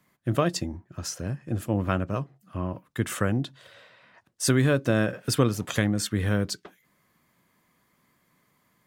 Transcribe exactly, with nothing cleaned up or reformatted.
inviting us there in the form of Annabelle, our good friend. So we heard there, as well as the Proclaimers, we heard